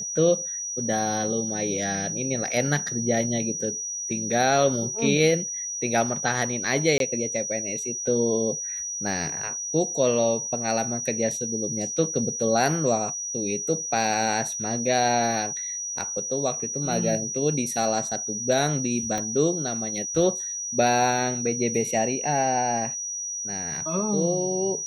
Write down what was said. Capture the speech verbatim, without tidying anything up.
itu udah lumayan inilah enak kerjanya gitu. Tinggal Mm-mm. mungkin tinggal mertahanin aja ya kerja C P N S itu. Nah, aku kalau pengalaman kerja sebelumnya tuh kebetulan waktu itu pas magang. Aku tuh waktu itu magang Hmm. tuh di salah satu bank di Bandung namanya tuh Bank B J B Syariah. Nah, aku tuh Oh.